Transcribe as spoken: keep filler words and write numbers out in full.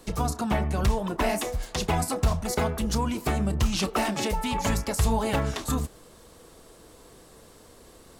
Tu penses comment le cœur lourd me baisse. J'y pense encore plus quand une jolie fille me dit je t'aime. Je vais vivre jusqu'à sourire, souffre.